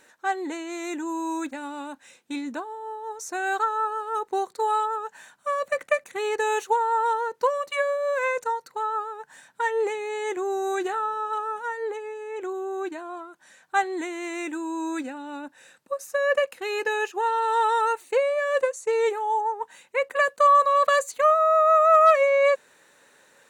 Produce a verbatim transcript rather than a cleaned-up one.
Alléluia, il dansera pour toi, avec des cris de joie, ton Dieu est en toi. Alléluia, alléluia, alléluia, pousse des cris de joie, fille de Sion, éclatant d'ovation.